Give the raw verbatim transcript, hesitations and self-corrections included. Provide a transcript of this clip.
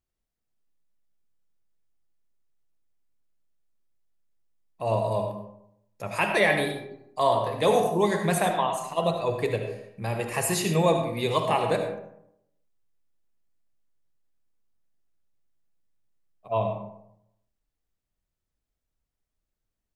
اه اه. طب حتى يعني اه جو خروجك مثلا مع اصحابك او كده، ما بتحسش ان هو بيغطي على ده؟ اه